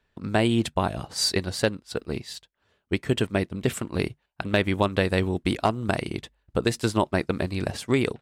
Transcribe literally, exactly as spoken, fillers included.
made by us, in a sense at least. We could have made them differently, and maybe one day they will be unmade, but this does not make them any less real.